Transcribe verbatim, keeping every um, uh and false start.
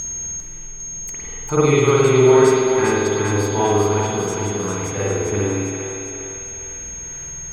Hope you enjoyed those awards. Kind of just kind of small reflection on something like I said. It's going to